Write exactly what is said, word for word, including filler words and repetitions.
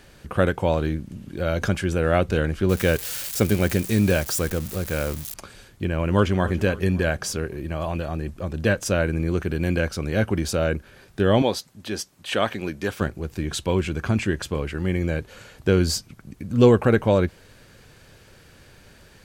credit quality uh, countries that are out there. And if you look at something like an index, like a like a you know an emerging market emerging debt market index, or you know on the on the on the debt side, and then you look at an index on the equity side, they're almost just shockingly different with the exposure, the country exposure, meaning that those lower credit quality